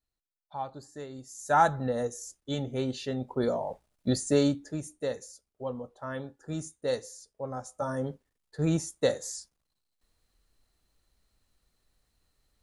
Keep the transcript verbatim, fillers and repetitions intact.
how to say sadness in Haitian Creole. You say tristesse one more time, tristesse, one last time, tristesse.